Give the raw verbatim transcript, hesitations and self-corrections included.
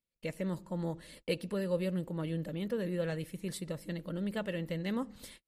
que hacemos como equipo de gobierno y como ayuntamiento debido a la difícil situación económica, pero entendemos